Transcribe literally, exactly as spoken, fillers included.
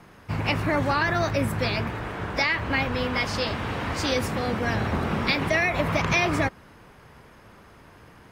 If her wattle is big, that might mean that she, she is full grown. And third, if the eggs are